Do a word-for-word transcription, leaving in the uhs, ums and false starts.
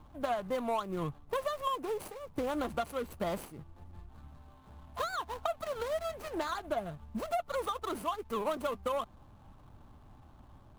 Nada, demônio! Eu já esmaguei centenas da sua espécie! Ah! O primeiro de nada! Diga pros outros oito onde eu tô!